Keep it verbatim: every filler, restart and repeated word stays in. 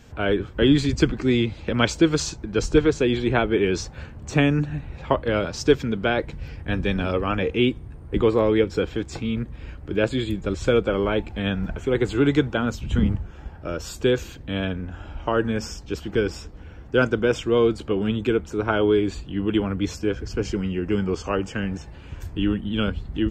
I, I usually typically, and my stiffest, the stiffest I usually have it is ten uh, stiff in the back, and then uh, around at eight, it goes all the way up to fifteen. But that's usually the setup that I like, and I feel like it's a really good balance between uh, stiff and hardness, just because they're not the best roads, but when you get up to the highways, you really want to be stiff, especially when you're doing those hard turns. You you know you